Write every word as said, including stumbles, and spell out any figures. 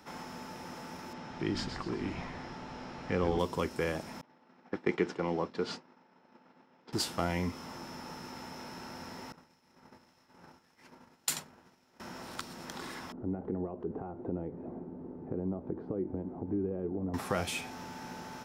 basically it'll look like that. I think it's gonna look just just fine. I'm not gonna route the top tonight. Had enough excitement. I'll do that when I'm fresh.